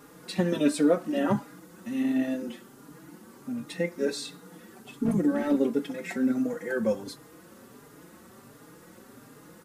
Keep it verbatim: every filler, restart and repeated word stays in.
ten minutes are up now, and I'm going to take this, just move it around a little bit to make sure no more air bubbles.